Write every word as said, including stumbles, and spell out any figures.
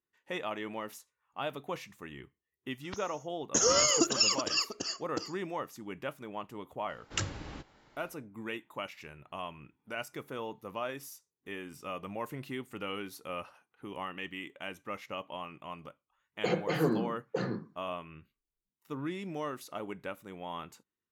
Hey, Audiomorphs, I have a question for you. If you got a hold of the mystical device, what are three morphs you would definitely want to acquire? That's a great question. Um, the Escafil device is uh, the morphing cube for those uh, who aren't maybe as brushed up on, on the Animorph lore. Um, three morphs I would definitely want.